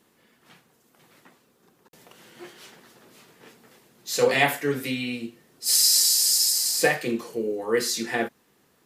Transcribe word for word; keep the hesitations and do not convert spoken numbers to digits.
So after the second chorus, you have